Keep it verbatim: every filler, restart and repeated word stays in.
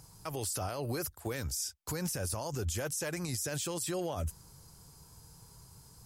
Travel style with Quince. Quince has all the jet-setting essentials you'll want.